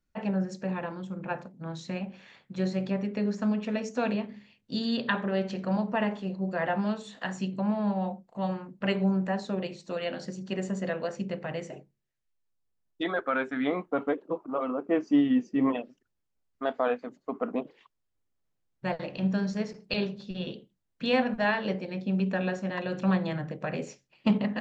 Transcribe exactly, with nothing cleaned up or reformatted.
que nos despejáramos un rato. No sé, yo sé que a ti te gusta mucho la historia y aproveché como para que jugáramos así como con preguntas sobre historia. No sé si quieres hacer algo así, ¿te parece? Sí, me parece bien, perfecto. La verdad que sí, sí, me, me parece súper bien. Dale, entonces el que pierda le tiene que invitar la cena del otro mañana, ¿te parece?